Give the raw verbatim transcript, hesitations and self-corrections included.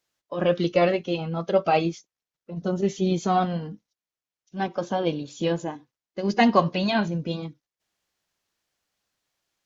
o replicar de que en otro país. Entonces sí, son una cosa deliciosa. ¿Te gustan con piña o sin piña?